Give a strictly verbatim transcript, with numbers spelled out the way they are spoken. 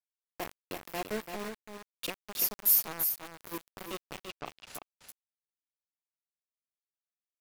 Jefferson saw some